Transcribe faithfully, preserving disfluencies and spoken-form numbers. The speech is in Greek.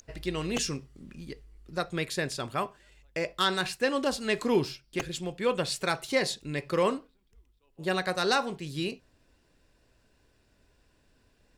επικοινωνήσουν, that makes sense somehow, ε, ανασταίνοντας νεκρούς και χρησιμοποιώντας στρατιές νεκρών για να καταλάβουν τη γη